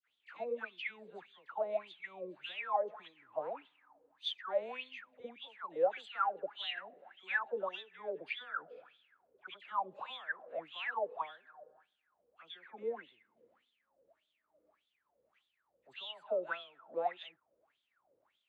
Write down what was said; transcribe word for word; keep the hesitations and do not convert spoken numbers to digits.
Strange new reopened voice. Strange people from the other side of the planet who happen to live near the church to become part, a vital part, of their community. It's also, though, right,